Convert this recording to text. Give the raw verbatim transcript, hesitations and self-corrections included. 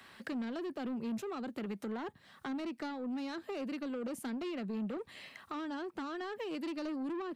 நல்லது தரும் என்றும் அவர் தெரிவித்துள்ளார். அமெரிக்கா உண்மையாக எதிரிகளோடு சண்டையிட வேண்டும், ஆனால் தானாக எதிரிகளை உருவாக்கி